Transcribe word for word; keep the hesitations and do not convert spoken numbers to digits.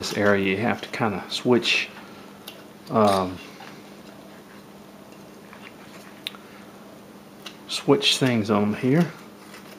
This area you have to kind of switch um, switch things on here.